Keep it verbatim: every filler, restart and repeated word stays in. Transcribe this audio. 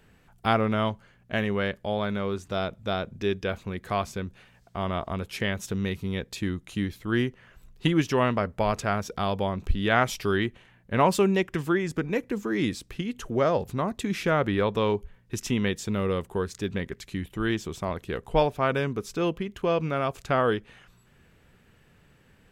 I don't know. Anyway, all I know is that that did definitely cost him on a, on a chance to making it to Q three. He was joined by Bottas, Albon, Piastri, and also Nick De Vries. But Nick De Vries, P twelve, not too shabby, although his teammate Tsunoda, of course, did make it to Q three, so it's not like he qualified him, but still P twelve in that AlphaTauri.